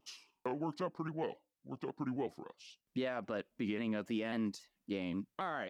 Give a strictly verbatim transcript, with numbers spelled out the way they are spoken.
it worked out pretty well. Worked out pretty well for us. Yeah, but beginning of the end game. All right.